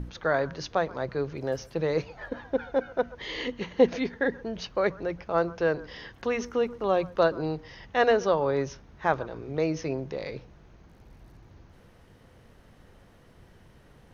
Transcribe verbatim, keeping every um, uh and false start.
subscribe despite my goofiness today. If you're enjoying the content, please click the like button, and as always, have an amazing day.